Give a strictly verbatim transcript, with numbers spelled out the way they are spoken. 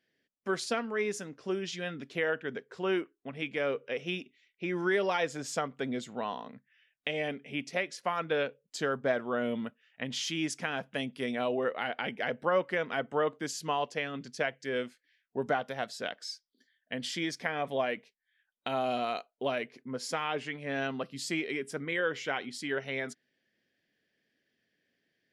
for some reason clues you into the character that Klute, when he go, he he realizes something is wrong, and he takes Fonda to her bedroom, and she's kind of thinking, "Oh, we're I, I I broke him. I broke this small town detective. We're about to have sex," and she's kind of like, uh, like massaging him. Like you see, it's a mirror shot. You see her hands.